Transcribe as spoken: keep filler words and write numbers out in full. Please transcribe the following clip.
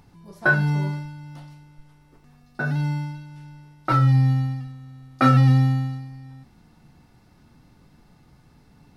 Och sen så